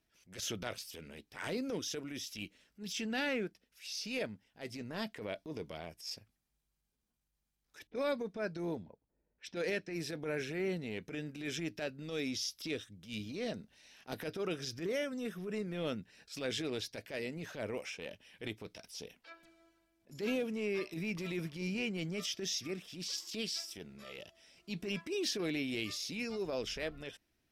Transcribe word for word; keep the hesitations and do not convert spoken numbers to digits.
Государственную тайну соблюсти начинают всем одинаково улыбаться. Кто бы подумал, что это изображение принадлежит одной из тех гиен, о которых с древних времен сложилась такая нехорошая репутация. Древние видели в гиене нечто сверхъестественное и приписывали ей силу волшебных